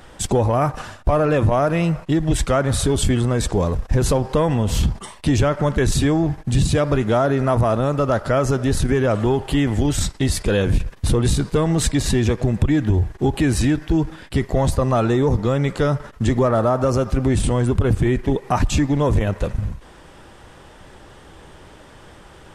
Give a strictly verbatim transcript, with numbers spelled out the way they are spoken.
escolar para levarem e buscarem seus filhos na escola. Ressaltamos que já aconteceu de se abrigarem na varanda da casa desse vereador que vos escreve. Solicitamos que seja cumprido o quesito que consta na Lei Orgânica de Guarará das atribuições do prefeito, artigo noventa.